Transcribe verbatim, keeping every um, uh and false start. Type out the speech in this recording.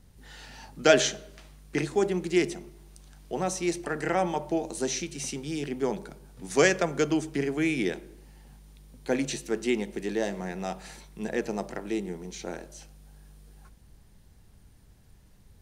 Дальше. Переходим к детям. У нас есть программа по защите семьи и ребенка. В этом году впервые количество денег, выделяемое на это направление, уменьшается.